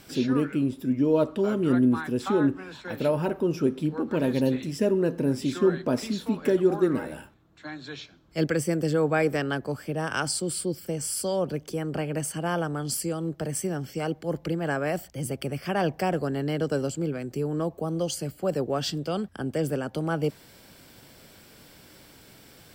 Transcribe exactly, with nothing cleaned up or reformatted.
Aseguré que instruyó a toda mi administración a trabajar con su equipo para garantizar una transición pacífica y ordenada. El presidente Joe Biden acogerá a su sucesor, quien regresará a la mansión presidencial por primera vez desde que dejara el cargo en enero de dos mil veintiuno, cuando se fue de Washington antes de la toma de